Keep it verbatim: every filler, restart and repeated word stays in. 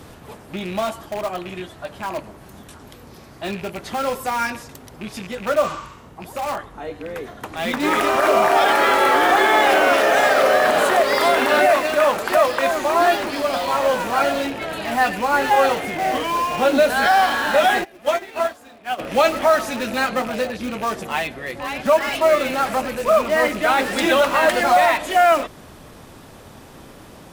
We must hold our leaders accountable. And the fraternal signs, we should get rid of them. I'm sorry. I agree. I agree. Yo, yo, it's fine if you want to follow blindly and have blind loyalty. But listen, listen, one person, one person does not represent this university. I agree. Joe Paterno does not represent this university. Guys, we don't have the facts.